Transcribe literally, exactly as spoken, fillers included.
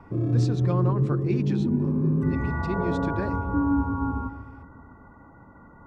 This has gone on for ages among them and continues today.